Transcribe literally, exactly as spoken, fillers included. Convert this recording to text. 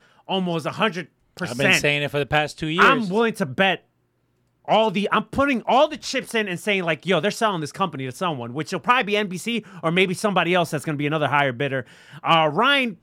almost one hundred percent. I've been saying it for the past two years. I'm willing to bet all the, I'm putting all the chips in and saying like, yo, they're selling this company to someone, which will probably be N B C or maybe somebody else that's going to be another higher bidder. Uh, Ryan